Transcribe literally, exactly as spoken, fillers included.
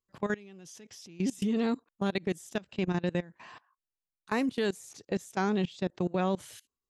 recording in the sixties, you know, a lot of good stuff came out of there. I'm just astonished at the wealth